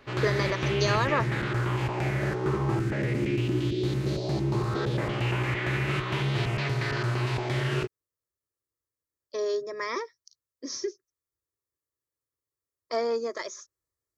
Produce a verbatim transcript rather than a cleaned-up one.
Lần này là mình nhớ rồi. Ê nha má. Ê nha tại